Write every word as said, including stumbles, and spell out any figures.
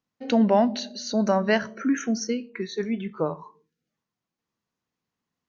tombantes sont d'un vert plus foncé que celui du corps.